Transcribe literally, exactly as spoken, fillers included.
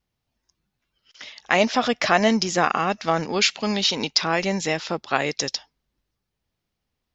Einfache Kannen dieser Art waren ursprünglich in Italien sehr verbreitet.